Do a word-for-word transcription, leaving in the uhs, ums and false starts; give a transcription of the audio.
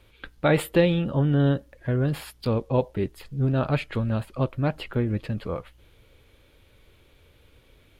By staying on an Ariane-stop orbit, lunar astronauts automatically return to Earth.